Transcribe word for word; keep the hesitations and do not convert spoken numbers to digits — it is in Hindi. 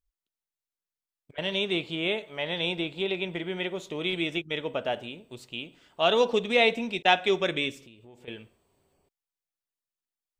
मैंने नहीं देखी है, मैंने नहीं देखी है, लेकिन फिर भी मेरे को स्टोरी बेसिक मेरे को पता थी उसकी। और वो खुद भी आई थिंक किताब के ऊपर बेस्ड थी वो फिल्म।